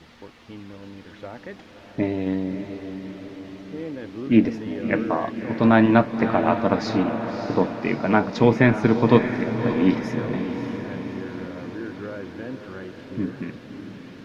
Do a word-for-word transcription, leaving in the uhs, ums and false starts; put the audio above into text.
fourteen millimeter socket. えー、いいですね。やっぱ大人になってから新しいことっていうか、なんか挑戦することっていうのがいいですよね。うんうん